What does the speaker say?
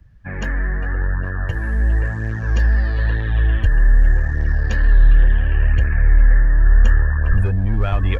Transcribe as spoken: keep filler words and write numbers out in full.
The new Audi